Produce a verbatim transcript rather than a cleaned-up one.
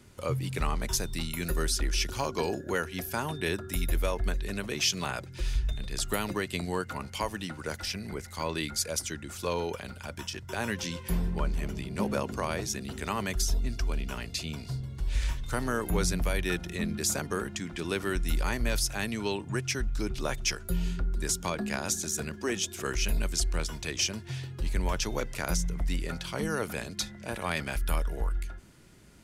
of Economics at the University of Chicago, where he founded the Development Innovation Lab. And his groundbreaking work on poverty reduction with colleagues Esther Duflo and Abhijit Banerjee won him the Nobel Prize in Economics in twenty nineteen. Kremer was invited in December to deliver the I M F's annual Richard Good Lecture. This podcast is an abridged version of his presentation. You can watch a webcast of the entire event at I M F dot org.